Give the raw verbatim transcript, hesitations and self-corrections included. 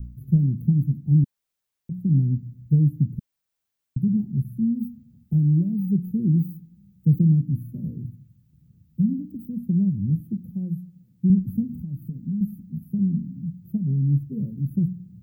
then comes with unrighteousness among those who did not receive and love the truth that they might be saved. Then look at verse eleven. This should cause some cause some trouble in your spirit. It says,